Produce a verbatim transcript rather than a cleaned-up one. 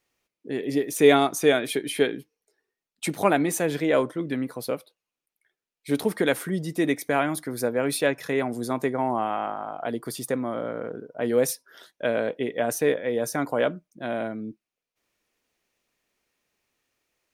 Et j'ai c'est un c'est un je je tu prends la messagerie Outlook de Microsoft, je trouve que la fluidité d'expérience que vous avez réussi à créer en vous intégrant à à l'écosystème, heu, iOS, heu, est est assez est assez incroyable. Hem